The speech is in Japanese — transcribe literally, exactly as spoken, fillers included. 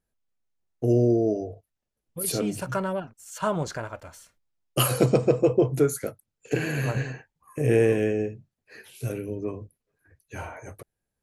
おー、美味しいちなみに。魚はサーモンしかなかったです。本当ですか。はい。えー、なるほど。いやー、やっぱ